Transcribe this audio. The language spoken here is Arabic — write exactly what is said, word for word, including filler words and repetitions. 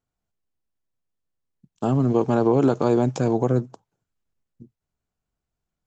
اه، ما انا ب- ما أنا بقول لك اه، يبقى انت مجرد.